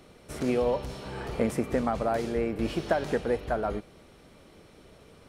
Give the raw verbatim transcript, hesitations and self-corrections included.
El sistema Braille digital que presta la